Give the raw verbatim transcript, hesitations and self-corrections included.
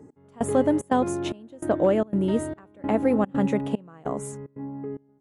Tesla themselves changes the oil in these after every one hundred K miles.